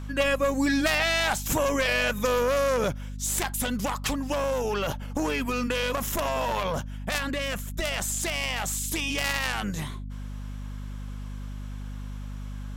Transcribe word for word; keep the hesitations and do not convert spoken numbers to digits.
Never will last forever. Sex and rock and roll, we will never fall. And if this is the end,